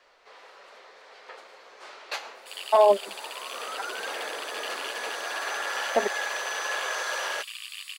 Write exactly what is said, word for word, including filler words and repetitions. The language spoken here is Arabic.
اه. طب